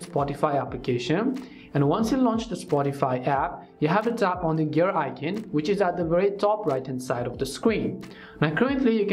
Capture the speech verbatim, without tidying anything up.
Spotify application. And once you launch the Spotify app, you have to tap on the gear icon, which is at the very top right hand side of the screen. Now currently you can